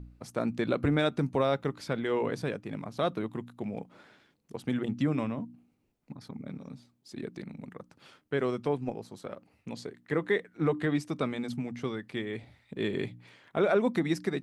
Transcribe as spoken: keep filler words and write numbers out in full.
bastante. La primera temporada creo que salió, esa ya tiene más rato, yo creo que como dos mil veintiuno, ¿no? Más o menos. Sí, ya tiene un buen rato. Pero de todos modos, o sea, no sé. Creo que lo que he visto también es mucho de que... eh, al- algo que vi es que de